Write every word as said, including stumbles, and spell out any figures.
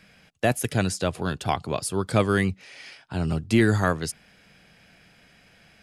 That's the kind of stuff we're going to talk about. So we're covering, I don't know, deer harvest,